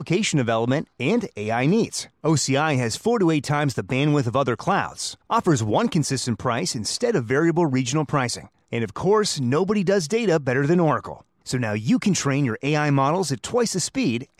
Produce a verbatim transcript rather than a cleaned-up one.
application development, and A I needs. O C I has four to eight times the bandwidth of other clouds, offers one consistent price instead of variable regional pricing. And of course, nobody does data better than Oracle. So now you can train your A I models at twice the speed